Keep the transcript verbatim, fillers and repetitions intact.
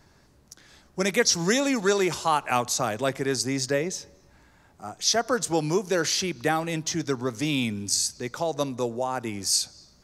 When it gets really, really hot outside, like it is these days, uh, shepherds will move their sheep down into the ravines. They call them the wadis.